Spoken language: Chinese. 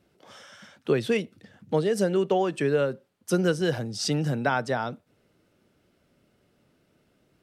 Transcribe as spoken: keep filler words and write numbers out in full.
对，所以某些程度都会觉得真的是很心疼大家。